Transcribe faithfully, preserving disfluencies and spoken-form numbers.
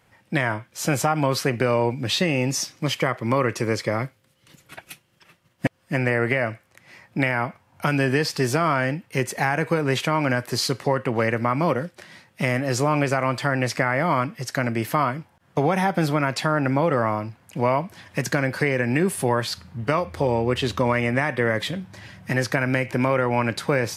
Now, since I mostly build machines, let's strap a motor to this guy. And there we go. Now, under this design, it's adequately strong enough to support the weight of my motor. And as long as I don't turn this guy on, it's going to be fine. But what happens when I turn the motor on? Well, it's going to create a new force, belt pull, which is going in that direction. And it's going to make the motor want to twist.